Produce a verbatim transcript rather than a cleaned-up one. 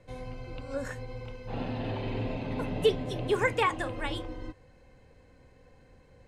Ugh. You, you heard that though, right?